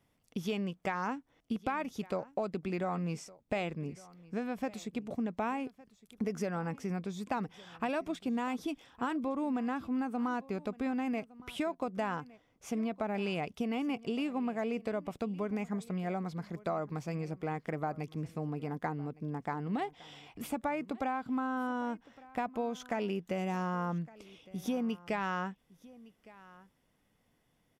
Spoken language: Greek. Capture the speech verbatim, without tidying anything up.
Γενικά υπάρχει το ό,τι πληρώνεις, παίρνεις. Βέβαια φέτος εκεί που έχουν πάει, δεν ξέρω αν αξίζει να το συζητάμε. Αλλά όπως και να έχει, αν μπορούμε να έχουμε ένα δωμάτιο το οποίο να είναι πιο κοντά σε μια παραλία και να είναι λίγο μεγαλύτερο από αυτό που μπορεί να είχαμε στο μυαλό μας μέχρι τώρα, που μας ένιωσε απλά κρεβάτι να κοιμηθούμε για να κάνουμε ό,τι να κάνουμε, θα πάει το πράγμα κάπως καλύτερα. Γενικά,